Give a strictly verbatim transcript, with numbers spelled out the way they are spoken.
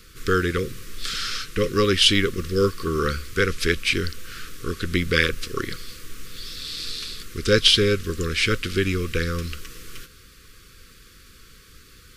Barely don't don't really see that would work or uh, benefit you, or it could be bad for you. With that said, we're going to shut the video down.